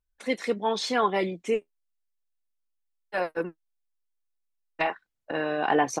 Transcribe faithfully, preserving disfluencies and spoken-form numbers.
très, très branchée en réalité, hem, heu, à la